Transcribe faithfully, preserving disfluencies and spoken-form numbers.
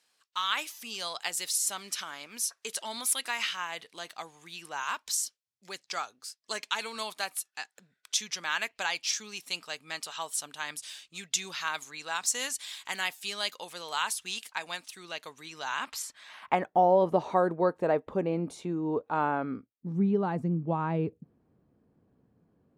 I feel as if sometimes it's almost like I had like a relapse with drugs. Like, I don't know if that's uh, too dramatic, but I truly think like mental health, sometimes you do have relapses. And I feel like over the last week, I went through like a relapse. And all of the hard work that I've put into um, realizing why